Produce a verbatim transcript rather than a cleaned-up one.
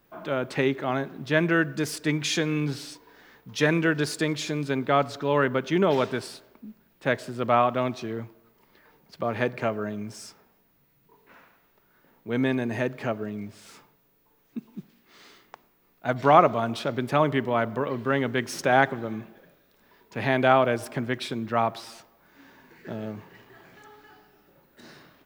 uh, take on it. Gender distinctions, gender distinctions and God's glory. But you know what this text is about, don't you? It's about head coverings. Women and head coverings. I've brought a bunch. I've been telling people I bring a big stack of them to hand out as conviction drops. Uh,